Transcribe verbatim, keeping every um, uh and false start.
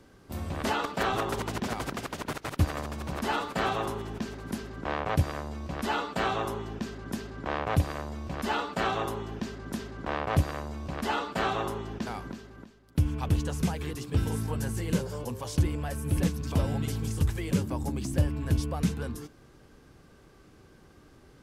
Hab ich das Mic, red ich mir bewusst von der Seele und versteh meistens selbst nicht, warum ich mich so quäle, warum ich selten entspannt bin.